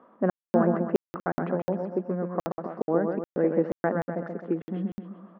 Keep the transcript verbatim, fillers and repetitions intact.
Then I'm going to Peter Crandall, sweeping across the floor to carry his threat of execution.